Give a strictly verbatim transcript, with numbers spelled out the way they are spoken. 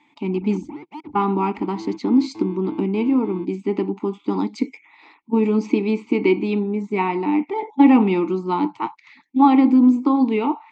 Hani biz ben bu arkadaşla çalıştım, bunu öneriyorum, bizde de bu pozisyon açık, buyurun C V'si dediğimiz yerlerde aramıyoruz zaten ama aradığımızda oluyor.